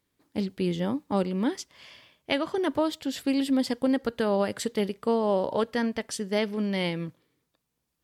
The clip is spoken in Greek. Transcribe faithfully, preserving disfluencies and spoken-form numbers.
ελπίζω όλοι μας. Εγώ έχω να πω στους φίλους μας ακούνε από το εξωτερικό όταν ταξιδεύουν